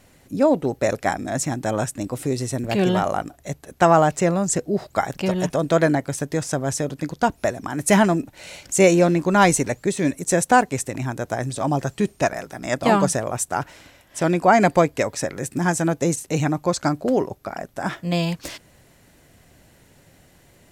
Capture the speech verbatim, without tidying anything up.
joutuu pelkäämään myös ihan tällaista niin kuin fyysisen väkivallan. Että tavallaan, että siellä on se uhka, että, että on todennäköistä, että jossain vaiheessa joudut niin kuin tappelemaan. Että sehän on, se ei ole niin kuin naisille. Kysyn, itse asiassa tarkistin ihan tätä esimerkiksi omalta tyttäreltäni, että Joo. onko sellaista. Se on niin kuin aina poikkeuksellista. Hän sanoi, että ei, ei hän ole koskaan kuullutkaan. Että... Niin.